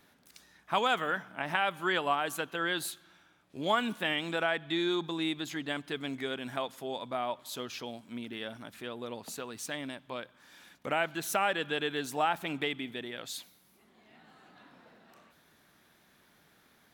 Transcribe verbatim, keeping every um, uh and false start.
However, I have realized that there is one thing that I do believe is redemptive and good and helpful about social media. And I feel a little silly saying it, but, but I've decided that it is laughing baby videos.